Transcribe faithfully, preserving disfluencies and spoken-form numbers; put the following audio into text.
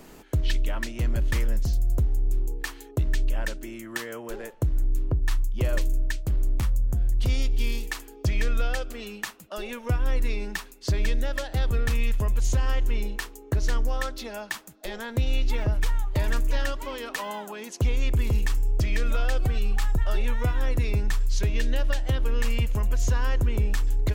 She got me in my feelings, and you gotta be real with it. Yo, Kiki, do you love me? Are you riding? Say you never ever leave from beside me. Cause I want ya, and I need ya, and I'm down for you always. K B, do you love me? Are you riding? So you never ever leave from beside me.